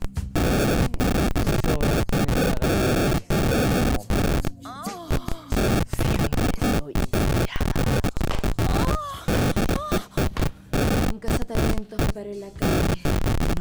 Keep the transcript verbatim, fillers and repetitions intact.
Nunca se te viento para la calle.